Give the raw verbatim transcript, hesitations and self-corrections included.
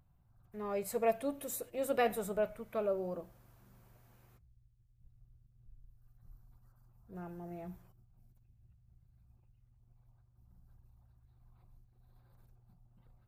No, e soprattutto, io so- penso soprattutto al lavoro. Mamma mia.